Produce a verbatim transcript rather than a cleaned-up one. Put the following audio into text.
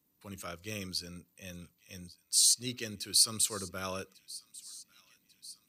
twenty-five games and, and, and sneak into some sort of ballot